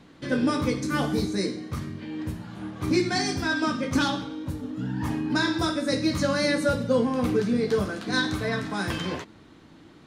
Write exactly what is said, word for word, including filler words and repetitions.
The monkey talk, he said. He made my monkey talk. My monkey said, get your ass up and go home because you ain't doing a goddamn thing here.